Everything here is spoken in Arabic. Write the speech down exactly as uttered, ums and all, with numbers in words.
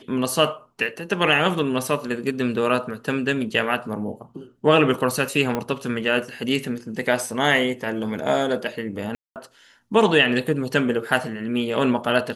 منصات تعتبر يعني أفضل المنصات اللي تقدم دورات معتمدة من جامعات مرموقة، وأغلب الكورسات فيها مرتبطة بالمجالات الحديثة مثل الذكاء الصناعي، تعلم الآلة، تحليل البيانات. برضو يعني إذا كنت مهتم بالأبحاث العلمية أو المقالات